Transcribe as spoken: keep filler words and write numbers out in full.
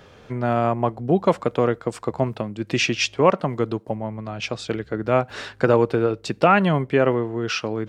макбуков, который в каком-то две тысячи четвёртом году, по-моему, начался, или когда, когда вот этот Титаниум первый вышел, и